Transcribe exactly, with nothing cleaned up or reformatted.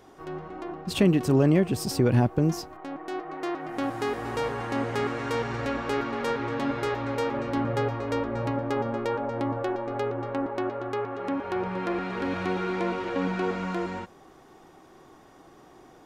Let's change it to linear just to see what happens.